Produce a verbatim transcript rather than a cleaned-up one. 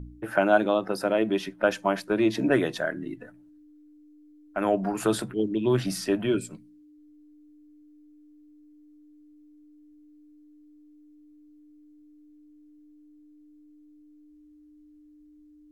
Fener, Galatasaray, Beşiktaş maçları için de geçerliydi. Hani o Bursasporluluğu hissediyorsun.